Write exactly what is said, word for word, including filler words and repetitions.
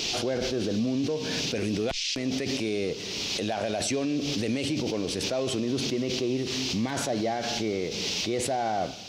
fuertes del mundo, pero indudablemente que la relación de México con los Estados Unidos tiene que ir más allá que, que esa